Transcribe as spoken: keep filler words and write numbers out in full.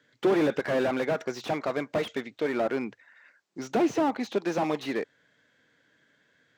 victoriile pe care le-am legat, că ziceam că avem paisprezece victorii la rând, îți dai seama că este o dezamăgire.